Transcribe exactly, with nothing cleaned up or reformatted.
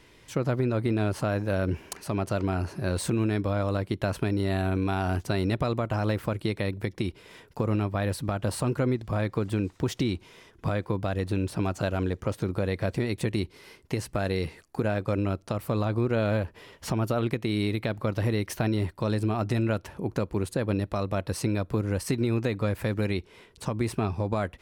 श्रोताबिन्द अघि न सायद समाचारमा सुन्नु नै भयो होला कि टास्मानियामा चाहिँ नेपालबाट हालै फर्किएका एक व्यक्ति कोरोना भाइरसबाट सङ्क्रमित भएको जुन पुष्टि भएको बारे जुन समाचार हामीले प्रस्तुत गरेका थियौँ, एकचोटि त्यसबारे कुरा गर्नतर्फ लागु र समाचार अलिकति रिक्याप गर्दाखेरि एक स्थानीय कलेजमा अध्ययनरत उक्त पुरुष चाहिँ अब नेपालबाट सिङ्गापुर र सिडनी हुँदै गए फेब्रुअरी छब्बिसमा होबार्ट